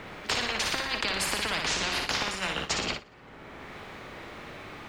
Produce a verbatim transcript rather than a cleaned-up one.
can infer against the direction of causality.